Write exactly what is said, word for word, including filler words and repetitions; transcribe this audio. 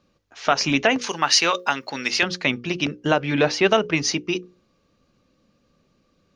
Facilitar informació en condicions que impliquin la violació del principi